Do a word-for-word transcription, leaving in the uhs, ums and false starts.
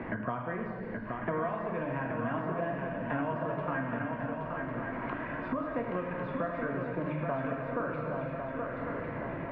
and properties. And we're also going to have a mouse event and also a time limit. So let's take a look at the structure of the spinning project first.